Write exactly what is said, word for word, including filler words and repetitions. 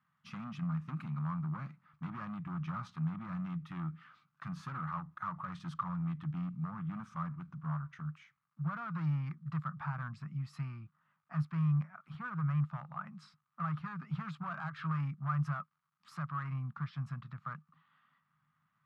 change in my thinking along the way. Maybe I need to adjust, and maybe I need to consider how, how Christ is calling me to be more unified with the broader church. What are the different patterns that you see as being, here are the main fault lines? Like, here, here's what actually winds up separating Christians into different